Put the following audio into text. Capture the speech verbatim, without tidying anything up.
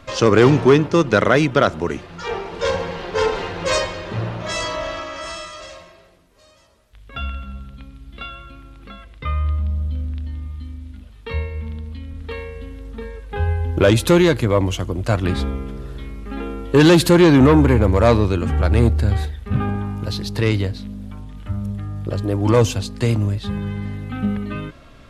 Sobre un cuento de Ray Bradbury. La historia que vamos a contarles es la historia de un hombre enamorado de los planetas, las estrellas, las nebulosas tenues